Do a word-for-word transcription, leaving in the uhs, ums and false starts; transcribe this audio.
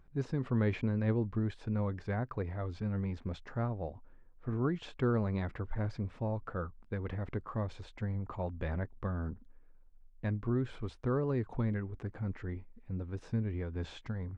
This information enabled Bruce to know exactly how his enemies must travel, for to reach Stirling after passing Falkirk they would have to cross a stream called Bannock Burn, and Bruce was thoroughly acquainted with the country in the vicinity of this stream.